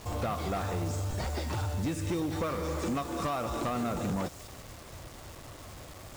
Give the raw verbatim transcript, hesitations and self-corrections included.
दाखिला है, जिसके ऊपर मक्कार खाना की मौजूद